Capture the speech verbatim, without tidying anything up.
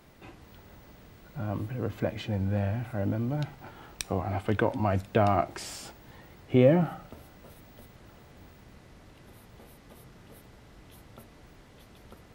Um, bit of reflection in there, I remember. Oh, and I forgot my darks here.